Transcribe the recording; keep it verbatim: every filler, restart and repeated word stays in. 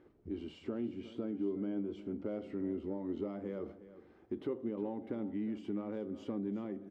is the strangest thing to a man that's been pastoring as long as I have. It took me a long time to get used to not having Sunday night.